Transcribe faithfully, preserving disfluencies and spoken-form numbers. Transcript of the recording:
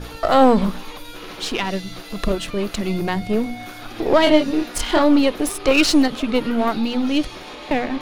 Oh, she added reproachfully, turning to Matthew. Why didn't you tell me at the station that you didn't want me? Leave her.